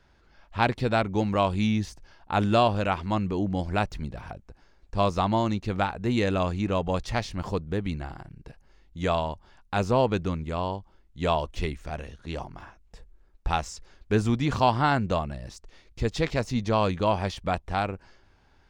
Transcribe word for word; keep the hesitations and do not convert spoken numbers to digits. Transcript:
هر که در گمراهی است الله رحمان به او مهلت می‌دهد تا زمانی که وعده الهی را با چشم خود ببینند، یا عذاب دنیا یا کیفر قیامت. پس به زودی خواهند دانست که چه کسی جایگاهش بدتر